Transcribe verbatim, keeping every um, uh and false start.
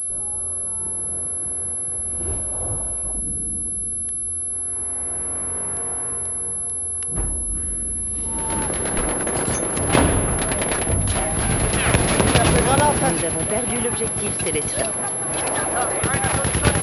Nous avons perdu l'objectif Célestin.